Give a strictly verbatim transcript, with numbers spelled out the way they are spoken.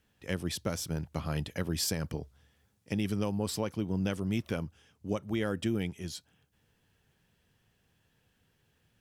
every specimen, behind every sample. And even though most likely we'll never meet them, what we are doing is